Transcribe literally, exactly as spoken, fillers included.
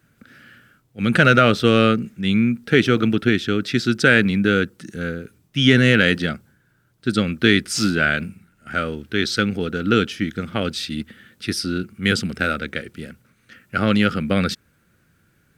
我们看得到说，您退休跟不退休，其实在您的呃 D N A 来讲，这种对自然还有对生活的乐趣跟好奇，其实没有什么太大的改变。然后你有很棒的